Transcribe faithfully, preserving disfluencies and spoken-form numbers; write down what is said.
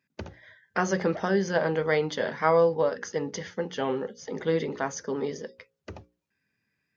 As a composer and arranger, Harrell works in different genres, including classical music.